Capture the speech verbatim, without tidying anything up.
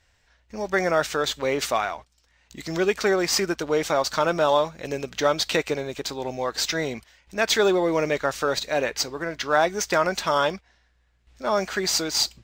And we'll bring in our first wave file. You can really clearly see that the wave file is kind of mellow, and then the drums kick in and it gets a little more extreme. And that's really where we want to make our first edit. So we're going to drag this down in time, and I'll increase this